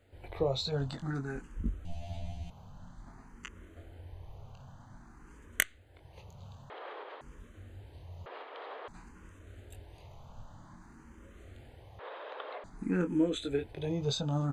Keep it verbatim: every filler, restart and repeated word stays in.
across there to get rid of that. You got most of it, but I need this another.